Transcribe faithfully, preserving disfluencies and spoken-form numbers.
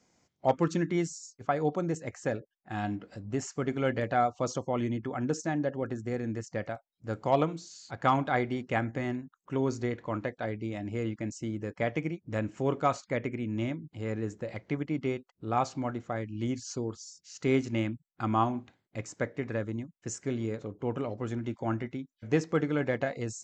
opportunities. If I open this Excel and this particular data, first of all, you need to understand that what is there in this data. The columns, account I D, campaign, close date, contact I D, and here you can see the category. Then forecast category name. Here is the activity date, last modified, lead source, stage name, amount, expected revenue, fiscal year, so total opportunity quantity. This particular data is